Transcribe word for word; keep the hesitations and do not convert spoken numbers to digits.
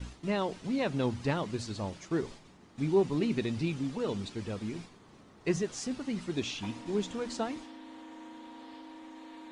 Now, we have no doubt this is all true. We will believe it, indeed we will, Mister W. Is it sympathy for the sheep you wish to excite?